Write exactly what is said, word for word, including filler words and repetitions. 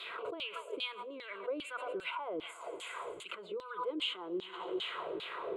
Please stand near and raise up your heads, because your redemption